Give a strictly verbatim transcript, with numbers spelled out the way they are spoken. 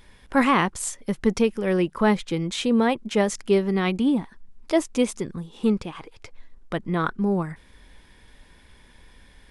Perhaps, if particularly questioned, she might just give an idea, just distantly hint at it, but not more.